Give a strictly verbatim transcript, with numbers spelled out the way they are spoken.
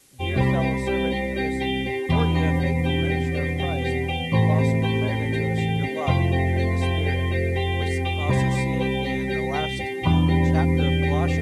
Dear fellow servant, this worthy and faithful minister of Christ, who also declared unto us your love in the Spirit. We also see it in the last chapter of Colossians.